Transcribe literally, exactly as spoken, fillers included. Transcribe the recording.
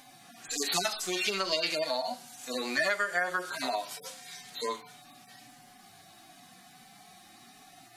It's not squishing the leg at all. It will never ever come off. So